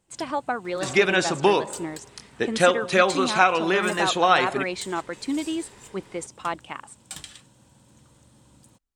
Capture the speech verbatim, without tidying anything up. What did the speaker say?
To help our real estate given us a book listeners, that tell, tells us how to, to live in this life. Collaboration opportunities with this podcast.